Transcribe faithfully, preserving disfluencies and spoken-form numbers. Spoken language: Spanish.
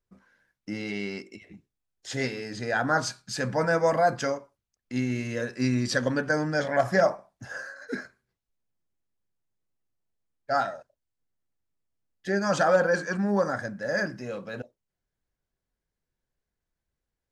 Y, y- sí, sí, además se pone borracho y, y se convierte en un desgraciado. Claro. Sí, no, o sea, a ver, es, es muy buena gente, ¿eh? El tío, pero